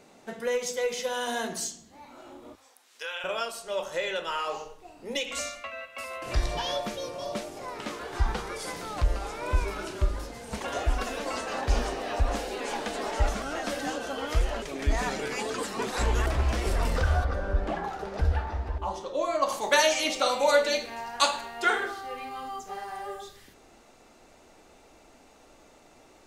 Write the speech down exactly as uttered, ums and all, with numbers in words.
De PlayStations. Er was nog helemaal niks. Als de oorlog voorbij is, dan word ik acteur.